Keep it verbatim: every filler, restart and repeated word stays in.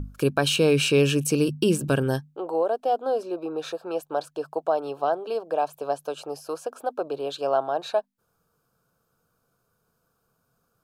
скрепощающая жителей Истборна. Город и одно из любимейших мест морских купаний в Англии в графстве Восточный Суссекс на побережье Ла-Манша